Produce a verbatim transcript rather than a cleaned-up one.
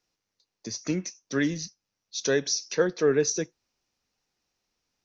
Distinct three stripes characteristic